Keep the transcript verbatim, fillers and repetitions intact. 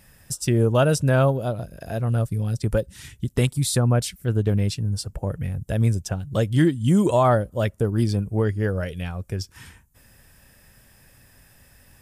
to let us know. Uh, I don't know if you want us to, but thank you so much for the donation and the support, man. That means a ton. Like you, you are like the reason we're here right now. Cause